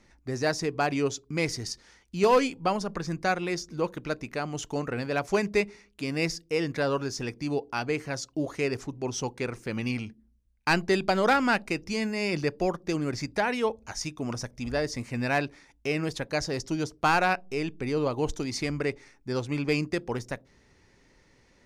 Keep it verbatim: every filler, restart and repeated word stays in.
desde hace varios meses. Y hoy vamos a presentarles lo que platicamos con René de la Fuente, quien es el entrenador del selectivo Abejas U G de fútbol soccer femenil. Ante el panorama que tiene el deporte universitario, así como las actividades en general en nuestra casa de estudios para el periodo agosto-diciembre de dos mil veinte, por esta